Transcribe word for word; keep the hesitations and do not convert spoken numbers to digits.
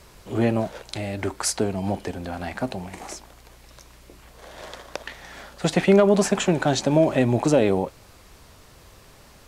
上の、えー、ルックスというのを持っているんではないかと思います。そしてフィンガーボードセクションに関しても、えー、木材を